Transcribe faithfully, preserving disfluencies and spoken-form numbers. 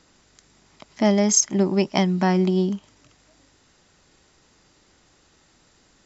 Felice Ludwig and Bailee